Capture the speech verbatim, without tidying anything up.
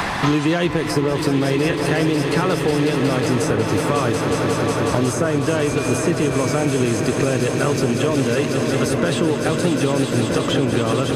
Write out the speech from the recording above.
Movie Apex the Melton Mania came in California in nineteen seventy-five. On the same day that the city of Los Angeles declared it Elton John Day, a special Elton John induction gala